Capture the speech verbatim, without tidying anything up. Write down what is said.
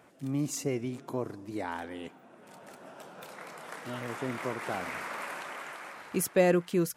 misericordiare. Isso é importante. Espero que os